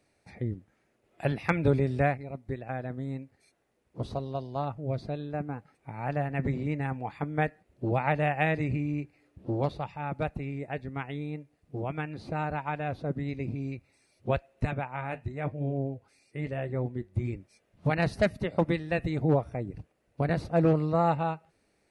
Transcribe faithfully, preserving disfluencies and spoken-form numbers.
الحمد لله رب العالمين، وصلى الله وسلم على نبينا محمد وعلى آله وصحابته أجمعين ومن سار على سبيله واتبع هديه إلى يوم الدين. ونستفتح بالذي هو خير، ونسأل الله